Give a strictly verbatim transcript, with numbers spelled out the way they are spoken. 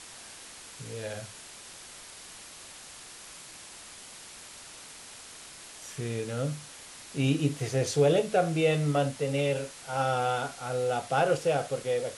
Yeah. Sí, ¿no? Y, y te- se suelen también mantener a, a la par, o sea, porque